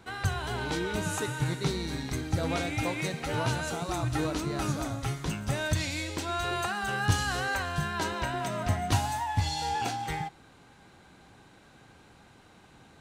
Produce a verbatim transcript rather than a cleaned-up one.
Isik ini Jawaran Koket buat salam luar biasa.